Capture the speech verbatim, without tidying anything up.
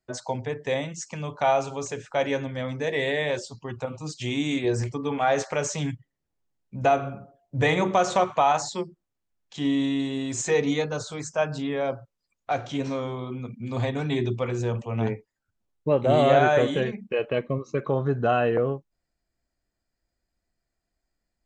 competentes, que no caso você ficaria no meu endereço por tantos dias e tudo mais, para assim, dar bem o passo a passo que seria da sua estadia aqui no, no no Reino Unido, por exemplo, né? sim. Pô, da E hora, então tem, aí, tem até como você convidar eu.